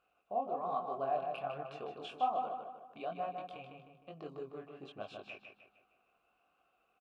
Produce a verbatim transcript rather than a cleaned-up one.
Farther on, the lad encountered Tilda's father. The young man became and delivered his message.